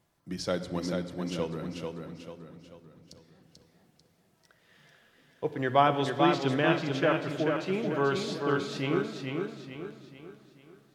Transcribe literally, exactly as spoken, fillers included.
besides women, besides women, children, children, children, children, children. Open your Bibles, please, to Matthew chapter fourteen, verse thirteen.